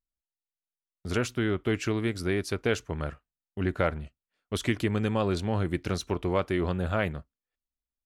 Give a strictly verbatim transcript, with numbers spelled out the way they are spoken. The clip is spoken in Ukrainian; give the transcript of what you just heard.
Зрештою, той чоловік, здається, теж помер у лікарні, оскільки ми не мали змоги відтранспортувати його негайно.